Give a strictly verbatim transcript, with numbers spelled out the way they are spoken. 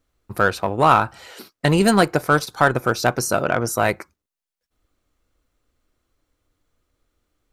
first, blah, blah, blah. And even like the first part of the first episode, I was like,